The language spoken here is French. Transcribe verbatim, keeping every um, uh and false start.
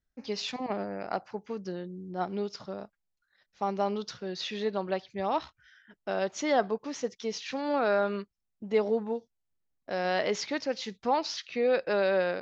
Une question euh, à propos de- d'un autre, euh, enfin, d'un autre sujet dans Black Mirror. Euh, tu sais, il y a beaucoup cette question euh, des robots. Euh, est-ce que toi, tu penses que euh,